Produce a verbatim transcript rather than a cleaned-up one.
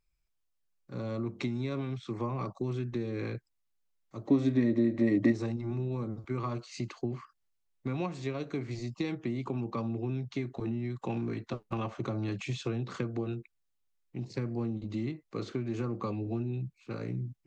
Euh, le Kenya, même souvent, à cause des, à cause des, des, des- des animaux un peu rares qui s'y trouvent. Mais moi, je dirais que visiter un pays comme le Cameroun, qui est connu comme étant en Afrique en miniature, serait une très bonne, une très bonne idée, parce que déjà, le Cameroun, ça a une